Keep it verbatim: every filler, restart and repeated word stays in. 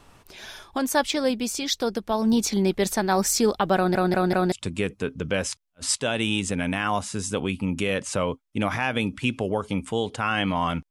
Он сообщил эй би си, что дополнительный персонал сил обороны to get the, the best studies and analysis that we can get. So, you know, having people working full time on